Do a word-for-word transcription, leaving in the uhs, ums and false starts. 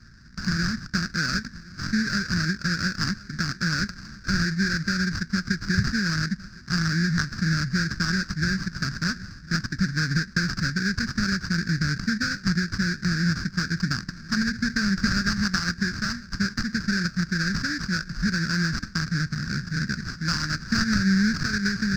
dot org, C O N A A S dot org, or via Building Statistics nationwide. Um, you have some uh, here in Toronto. It's very successful. That's because we're very close. We just started some in Vancouver. Obviously, uh, we have support in Quebec. How many people in Canada have alopecia? two percent of the population, so hitting almost five hundred thousand Canadians. Wow, that's when you started losing